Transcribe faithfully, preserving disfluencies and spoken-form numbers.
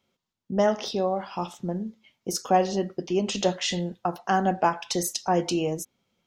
Melchior Hoffman is credited with the introduction of Anabaptist ideas.